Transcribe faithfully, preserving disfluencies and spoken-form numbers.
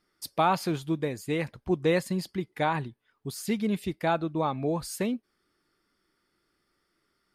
os pássaros do deserto pudessem explicar-lhe o significado do amor sem